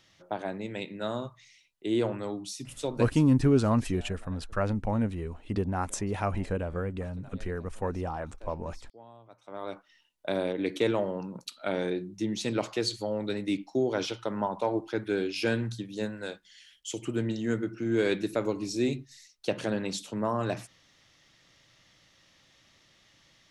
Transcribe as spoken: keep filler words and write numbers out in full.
par année maintenant. Et on a aussi toutes sortes de... Looking into his own future from his present point of view, he did not see how he could ever again appear before the eye of the public. À travers euh, lequel on, euh, des musiciens de l'orchestre vont donner des cours, agir comme mentors auprès de jeunes qui viennent euh, surtout de milieux un peu plus euh, défavorisés, qui apprennent un instrument. La...